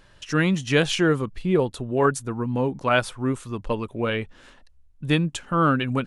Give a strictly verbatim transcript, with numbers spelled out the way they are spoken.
strange gesture of appeal towards the remote glass roof of the public way, then turned and went